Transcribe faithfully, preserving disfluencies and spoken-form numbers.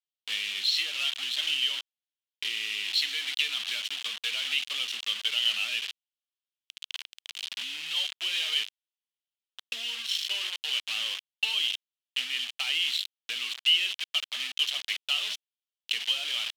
eh, Sierra, Luis Emilio, eh, simplemente quieren ampliar su frontera agrícola, su frontera ganadera. No puede haber un solo gobernador hoy en el país de los diez departamentos afectados que pueda levantar